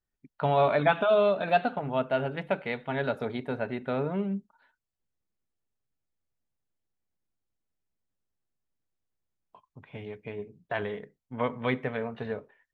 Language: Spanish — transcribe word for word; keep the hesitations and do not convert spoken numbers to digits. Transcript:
Como el gato, el gato con botas, ¿has visto que pone los ojitos así todos? Mm, ok, ok, dale, vo- voy y te pregunto yo.